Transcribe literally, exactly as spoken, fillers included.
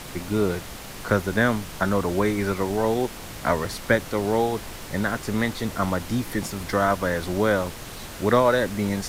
be good. Because of them, I know the ways of the road. I respect the road. And not to mention, I'm a defensive driver as well. With all that being